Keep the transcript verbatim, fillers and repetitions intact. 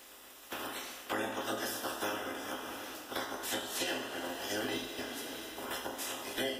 Por lo importante es tratar, ¿verdad?, la cocción siempre, no mediodía, o la cocción directa.